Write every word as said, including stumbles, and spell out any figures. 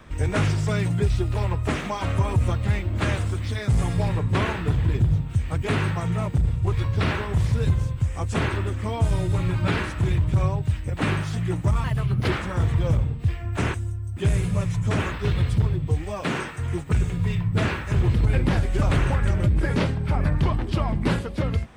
And that's the same bitch that wanna fuck my bros. I can't pass the chance, I wanna burn this bitch. I gave her my number with the code oh six. I told her to call when the nights get cold, and maybe she could ride on the good times go. Game much colder than the twenty below. Was ready to be back and was ready to go. How the fuck y'all